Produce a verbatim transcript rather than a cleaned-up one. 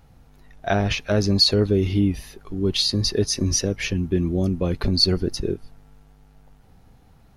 Ash as in Survey Heath, which since its inception been won by Conservative.